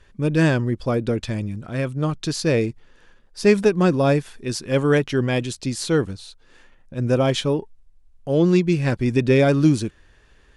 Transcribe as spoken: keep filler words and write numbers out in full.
"Madame," replied D'Artagnan, "I have naught to say, save that my life is ever at your Majesty's service, and that I shall only be happy the day I lose it."